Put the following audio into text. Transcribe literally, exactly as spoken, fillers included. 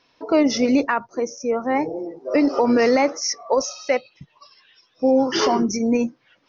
que Julie apprécierait une omelette aux cèpes pour son dîner.